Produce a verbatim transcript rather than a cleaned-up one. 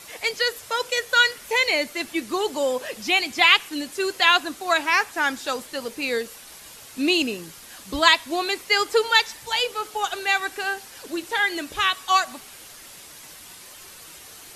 and just focus on tennis. If you Google Janet Jackson, the two thousand four halftime show still appears. Meaning, black woman still too much flavor for America. We turn them pop art